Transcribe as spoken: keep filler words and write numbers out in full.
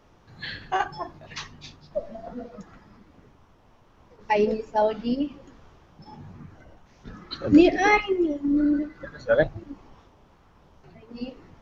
Aini Saudi. Ni Aini. Siapa? Aini.